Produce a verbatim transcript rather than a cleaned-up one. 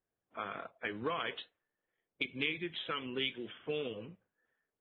uh, a right, it needed some legal form